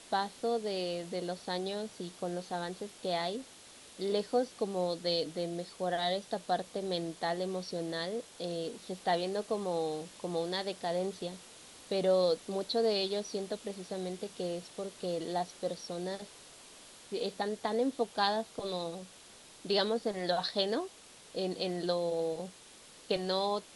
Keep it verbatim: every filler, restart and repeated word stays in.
paso de, de los años y con los avances que hay, lejos como de, de mejorar esta parte mental, emocional, eh, se está viendo como, como una decadencia, pero mucho de ello siento precisamente que es porque las personas están tan enfocadas como, digamos, en lo ajeno, en, en lo que no